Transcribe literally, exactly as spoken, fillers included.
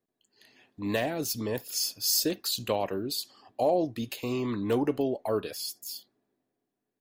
Nasmyth's six daughters all became notable artists.